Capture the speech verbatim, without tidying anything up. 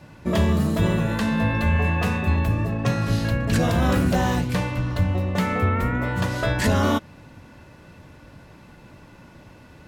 Come back. Come